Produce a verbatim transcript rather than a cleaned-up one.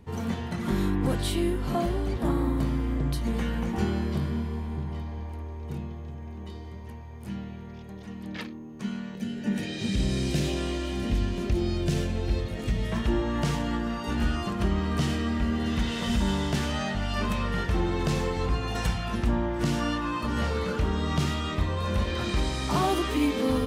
what you hold on to. All the people